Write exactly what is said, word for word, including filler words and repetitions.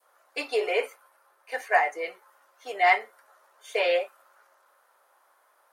ei gilydd, cyffredin, hunain, lle.